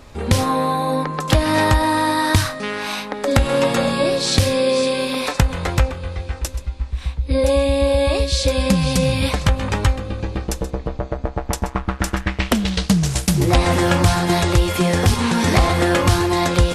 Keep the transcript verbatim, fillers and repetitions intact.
Mon cœur léger, léger. Never wanna leave you.